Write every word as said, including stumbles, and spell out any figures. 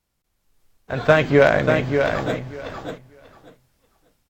And thank you, Amy. Thank you, Amy.